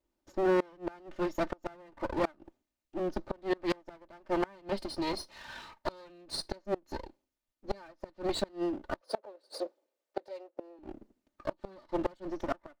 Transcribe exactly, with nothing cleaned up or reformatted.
ein Land, wo ich einfach sage, ja, ein Subkontinent, wo ich sage, danke, nein, möchte ich nicht. Und das sind, ja, ist halt für mich schon als Zukunft zu bedenken, obwohl auch in Deutschland sieht es auch